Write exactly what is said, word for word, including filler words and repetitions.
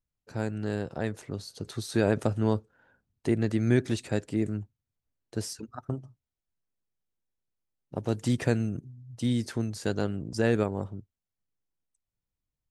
keinen äh, Einfluss. Da tust du ja einfach nur denen die Möglichkeit geben, das zu machen. Aber die können, die tun es ja dann selber machen.